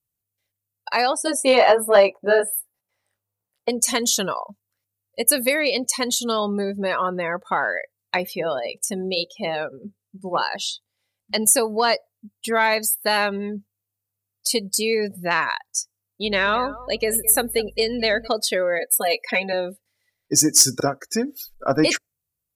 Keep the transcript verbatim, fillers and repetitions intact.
I also see it as like this intentional. It's a very intentional movement on their part, I feel like, to make him blush. And so what drives them to do that? You know, you know like, is like it something in their culture where it's like kind of... Is it seductive? Are they... It,